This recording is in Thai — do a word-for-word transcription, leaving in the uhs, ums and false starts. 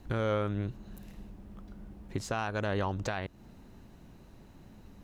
เอ่อพิซซ่าก็ได้ยอมใจ